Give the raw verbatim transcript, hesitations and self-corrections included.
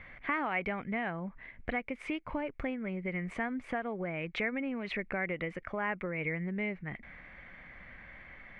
How, I don't know, but I could see quite plainly that in some subtle way Germany was regarded as a collaborator in the movement.